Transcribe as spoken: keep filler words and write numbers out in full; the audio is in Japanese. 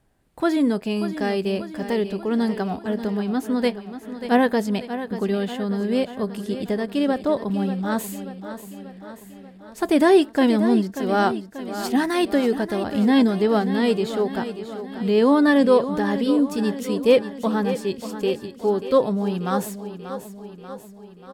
個人の見解で語るところなんかもあると思いますので、あらかじめご了承の上お聞きいただければと思います。さて、だいいっかいめの本日は、知らないという方はいないのではないでしょうか。レオナルド・ダ・ヴィンチについてお話ししていこうと思います。